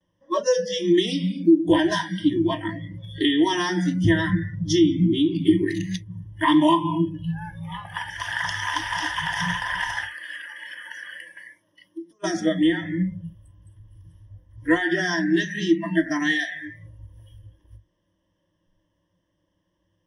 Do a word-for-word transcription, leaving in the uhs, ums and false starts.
我的人民有权啊，去我人，诶，我人是听人民的话，敢无？Itulah sebabnya Kerajaan Negeri Pakatan Rakyat